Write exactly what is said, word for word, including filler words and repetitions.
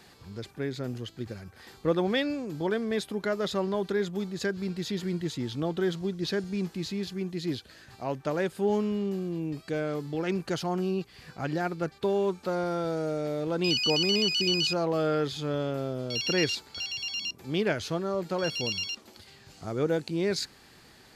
Després ens ho explicaran. Però de moment volem més trucades al nou tres vuit set dos sis dos sis, nou tres vuit set dos sis dos sis, el telèfon que volem que soni al llarg de tota la nit, com a mínim fins a les uh, tres. Mira, sona el telèfon. A veure qui és.